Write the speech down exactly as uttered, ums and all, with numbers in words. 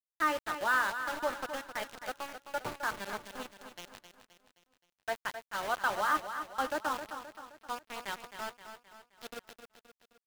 ใช่แต่ว่าข้างบนเขาจะใช้ก็ต้องก็ต้องตามนั้นไปขายเขาว่าแต่ว่าออยก็จองจองจองให้แล้วก็